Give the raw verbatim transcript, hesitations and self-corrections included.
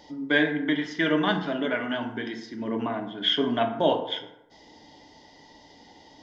Beh, il bellissimo romanzo allora non è un bellissimo romanzo, è solo un abbozzo.